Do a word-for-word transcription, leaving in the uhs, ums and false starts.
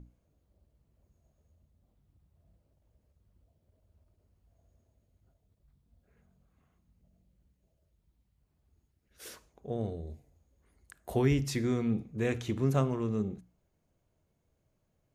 어, 거의 지금 내 기분상으로는